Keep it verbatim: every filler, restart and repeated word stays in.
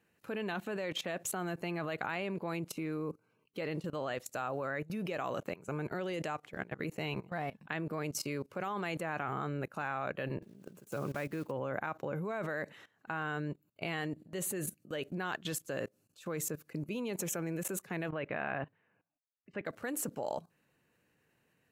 put enough of their chips on the thing of like, I am going to get into the lifestyle where I do get all the things. I'm an early adopter on everything. Right. I'm going to put all my data on the cloud and it's owned by Google or Apple or whoever. Um, and this is like not just a choice of convenience or something. This is kind of like a, it's like a principle.